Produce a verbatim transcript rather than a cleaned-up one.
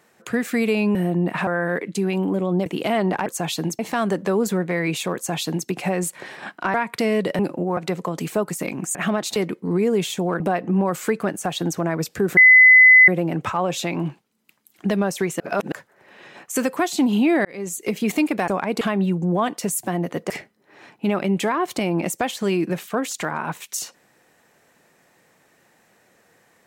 proofreading and her doing little nip at the end sessions, I found that those were very short sessions because I distracted and or have difficulty focusing. So how much did really short but more frequent sessions when I was proofreading and polishing the most recent book. So the question here is, if you think about so I time you want to spend at the desk, you know, in drafting, especially the first draft,